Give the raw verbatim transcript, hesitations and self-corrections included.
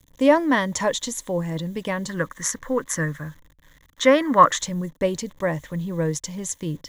The young man touched his forehead and began to look the supports over. Jane watched him with bated breath when he rose to his feet.